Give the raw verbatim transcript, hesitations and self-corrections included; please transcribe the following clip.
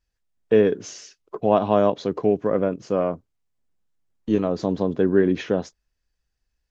it's quite high up, so corporate events are, you know, sometimes they really stress